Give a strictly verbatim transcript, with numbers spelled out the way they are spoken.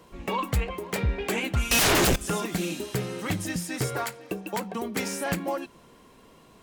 Okay, baby, it's okay. Pretty sister, oh don't be sad,